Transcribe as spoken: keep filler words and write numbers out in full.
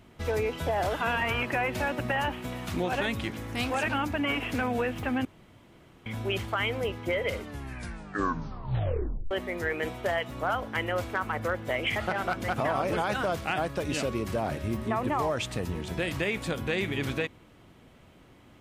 Enjoy your show. Hi, you guys are the best. Well, what thank a, you. Thanks. What a combination of wisdom and... We finally did it. Living room and said, well, I know it's not my birthday. oh, I, I thought I, I thought you yeah. said he had died. He, he no, divorced no. ten years ago. Dave, Dave, Dave, it was Dave.